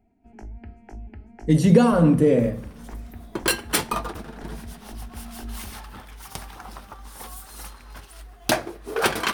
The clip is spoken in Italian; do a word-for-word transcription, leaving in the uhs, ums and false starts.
È gigante!